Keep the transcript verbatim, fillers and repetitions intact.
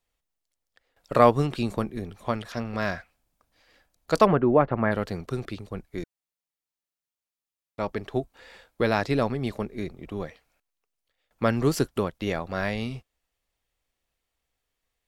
เราพึ่งพิงคนอื่นค่อนข้างมากก็ต้องมาดูว่าทำไมเราถึงพึ่งพิงคนอื่นเราเป็นทุกข์เวลาที่เราไม่มีคนอื่นอยู่ด้วยมันรู้สึกโดดเดี่ยวไหม